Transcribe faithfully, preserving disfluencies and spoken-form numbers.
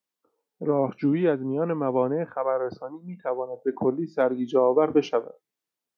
راهجویی از میان موانع خبررسانی می‌تواند به‌کلی سرگیجه‌آور بشود.